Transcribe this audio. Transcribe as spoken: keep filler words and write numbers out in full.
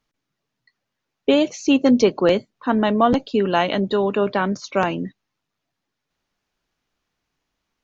Beth sydd yn digwydd pan mae moleciwlau yn dod o dan straen?